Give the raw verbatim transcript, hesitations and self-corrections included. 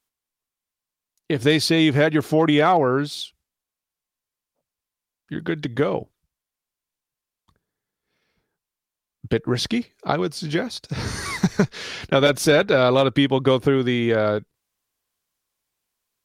If they say you've had your forty hours, you're good to go. Bit risky, I would suggest. Now, that said, uh, a lot of people go through the uh,